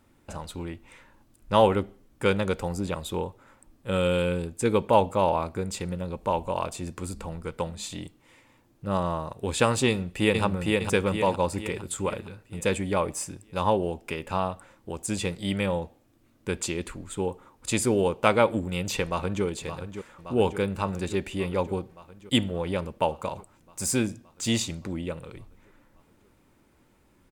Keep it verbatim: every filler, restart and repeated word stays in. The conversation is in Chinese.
场处理。然后我就跟那个同事讲说，呃，这个报告啊，跟前面那个报告啊，其实不是同一个东西。那我相信 P M 他们 P M 这份报告是给得出来的，你再去要一次。然后我给他我之前 email 的截图，说其实我大概五年前吧，很久以前的，我跟他们这些 P M 要过一模一样的报告，只是机型不一样而已。